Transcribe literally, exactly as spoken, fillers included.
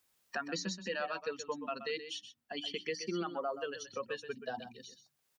També s'esperava que els bombardeigs aixequessin la moral de les tropes britàniques.